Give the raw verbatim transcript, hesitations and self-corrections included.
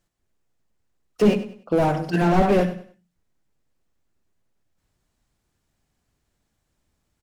Sim, claro, não tem nada a ver.